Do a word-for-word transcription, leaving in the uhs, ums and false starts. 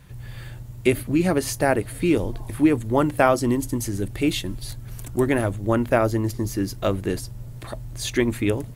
If we have a static field, if we have one thousand instances of patients, we're going to have one thousand instances of this string field